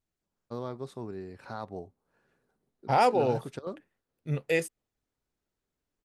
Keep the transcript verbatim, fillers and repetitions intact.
algo sobre Habbo. ¿Los has Jabo. escuchado? No, es,